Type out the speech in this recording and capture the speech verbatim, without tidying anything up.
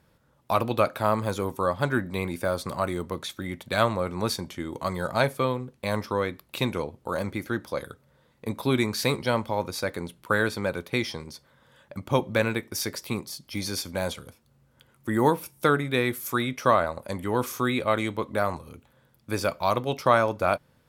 Audible dot com has over one hundred eighty thousand audiobooks for you to download and listen to on your iPhone, Android, Kindle, or M P three player, including Saint John Paul the Second's Prayers and Meditations and Pope Benedict the Sixteenth's Jesus of Nazareth. For your thirty-day free trial and your free audiobook download, visit audible trial dot com.